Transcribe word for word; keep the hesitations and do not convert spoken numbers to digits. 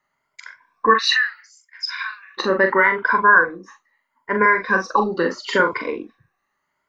Groceries is home to the Grand Caverns, America's oldest show cave.